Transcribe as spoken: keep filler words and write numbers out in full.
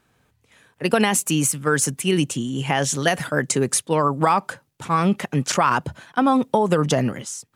Rico Nasty's versatility has led her to explore rock, punk, and trap, among other genres.